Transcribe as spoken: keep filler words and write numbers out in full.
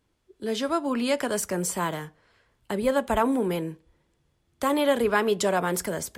La jove volia que descansara. Havia de parar un moment. Tant era arribar mitja hora abans que despertés.